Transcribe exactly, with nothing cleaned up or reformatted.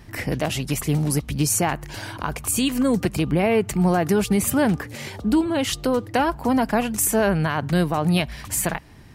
даже если ему за пятьдесят, активно употребляет молодежный сленг, думая, что так он окажется на одной волне с